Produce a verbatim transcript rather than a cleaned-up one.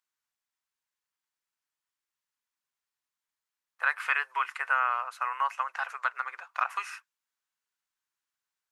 تراك في ريد بول كده، صالونات، لو انت عارف البرنامج ده، متعرفوش؟